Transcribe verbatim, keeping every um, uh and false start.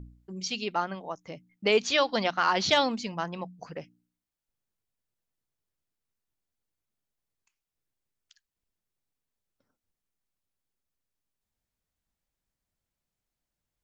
음식이 많은 것 같아. 내 지역은 약간 아시아 음식 많이 먹고 그래.